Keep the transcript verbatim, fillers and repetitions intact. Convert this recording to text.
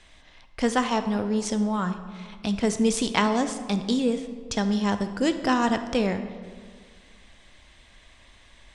'Cause I have no reason why, and 'cause Missy Alice and Edith tell me how the good God up there